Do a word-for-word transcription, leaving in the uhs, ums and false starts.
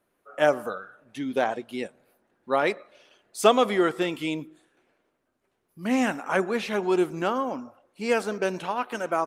ever do that again, right? Some of you are thinking, man, I wish I would have known. He hasn't been talking about